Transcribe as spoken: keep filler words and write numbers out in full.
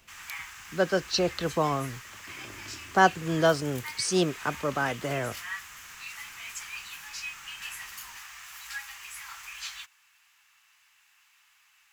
with the checkerphone. Pattern doesn't seem appropriate there.